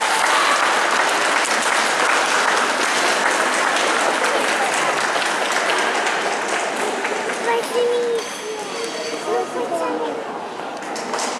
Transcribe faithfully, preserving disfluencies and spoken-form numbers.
Возьмите, ну хоть